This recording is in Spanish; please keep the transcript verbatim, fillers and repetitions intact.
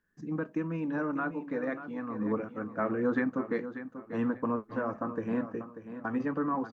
invertir mi dinero en algo que dé aquí en Honduras rentable. Yo siento que a mí me conoce bastante gente. A mí siempre me ha gustado